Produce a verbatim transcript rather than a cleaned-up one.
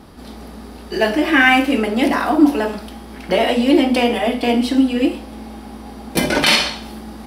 Lần thứ hai thì mình nhớ đảo một lần, để ở dưới lên trên, ở trên xuống dưới.